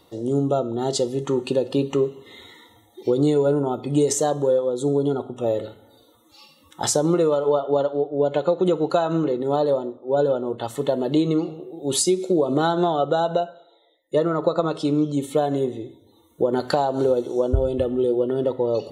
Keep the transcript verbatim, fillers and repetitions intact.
nyumba, mnaacha vitu kila kitu. Wenyewe wale unawapigia hesabu wazungu wenyewe wanakupa hela. Asa mle wa, wa, wa, watakao kuja kukaa mle ni wale wale wanaotafuta madini usiku, wa mama, wa baba. Yaani wanakuwa kama kimji fulani hivi. Wanakaa mle wanaoenda mle wanaoenda kwa